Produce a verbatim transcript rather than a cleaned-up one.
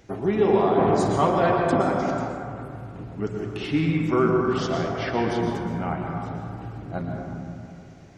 Realize how that touched with the key verse I'd chosen tonight. And